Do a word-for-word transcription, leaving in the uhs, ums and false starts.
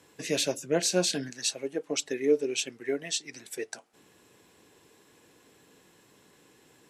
Consecuencias adversas en el desarrollo posterior de los embriones y del feto.